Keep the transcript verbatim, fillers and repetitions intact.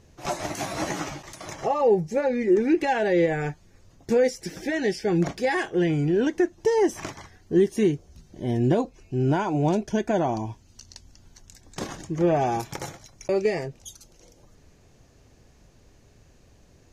Oh, very, we got a uh, place to finish from Gatling. Look at this. Let's see. And nope, not one click at all. Bruh. Again.